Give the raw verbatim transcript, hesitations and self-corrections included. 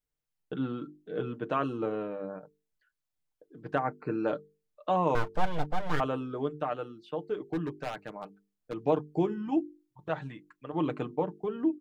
ال... البتاع ال... بتاعك ال... اه كله كله على ال... وانت على الشاطئ كله بتاعك يا معلم. البار كله متاح ليك، ما انا بقول لك البار كله